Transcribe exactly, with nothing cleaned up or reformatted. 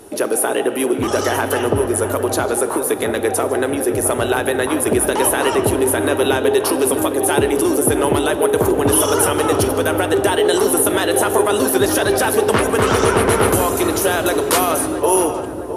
Jump inside of the Buick, you dug a half in the Rugas, a couple choppers, acoustic, and the guitar when the music is I'm alive and I use it. Get stuck inside of the cuties, I never lie, but the truth is I'm fucking tired of these losers. And all my life want the food when it's summertime in the juice, but I'd rather die than to lose it. Some matter of time for I lose it and strategize with the movement. Walk in the trap like a boss, ooh.